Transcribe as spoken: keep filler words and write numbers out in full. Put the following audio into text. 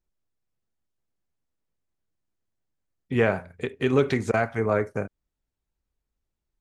Yeah, it, it looked exactly like that.